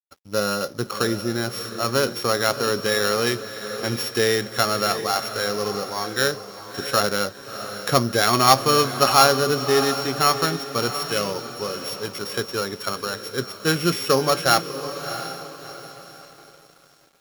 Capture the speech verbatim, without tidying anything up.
the the craziness of it. So I got there a day early and stayed kind of that last day a little bit longer to try to come down off of the high that is the A D H D conference, but it still was, it just hits you like a ton of bricks. It's, there's just so much happening.